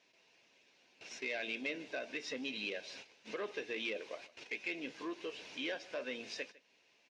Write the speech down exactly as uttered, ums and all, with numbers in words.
Se alimenta de semillas, brotes de hierba, pequeños frutos y hasta de insectos.